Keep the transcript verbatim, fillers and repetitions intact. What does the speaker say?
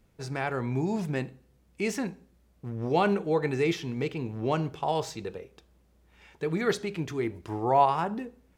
Matter movement isn't one organization making one policy debate. That we are speaking to a broad